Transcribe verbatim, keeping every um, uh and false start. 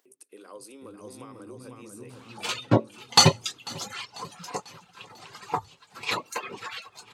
العظيمة اللي هم عملوها دي ازاي؟